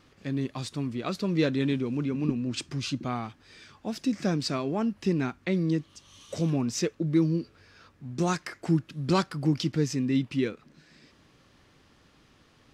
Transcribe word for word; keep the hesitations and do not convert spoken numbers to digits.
any Aston Villa. Aston Villa the end of Moody Mono pushy pa. Oftentimes, uh, one thing uh, ain't yet common. Say ube black black goalkeepers in the E P L.